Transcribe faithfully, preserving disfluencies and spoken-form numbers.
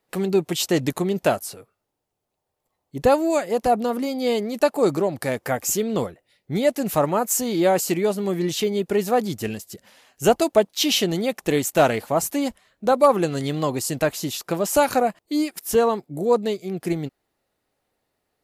Рекомендую почитать документацию. Итого, это обновление не такое громкое, как семь ноль. Нет информации и о серьезном увеличении производительности. Зато подчищены некоторые старые хвосты, добавлено немного синтаксического сахара и в целом годный инкремент.